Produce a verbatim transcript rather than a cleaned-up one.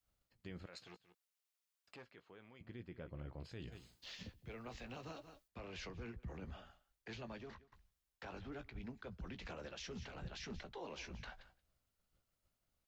de infraestructura que fue muy crítica con el Concello. Pero no hace nada para resolver el problema. Es la mayor caradura que vi nunca en política, la de la Xunta, la de la Xunta, toda la Xunta.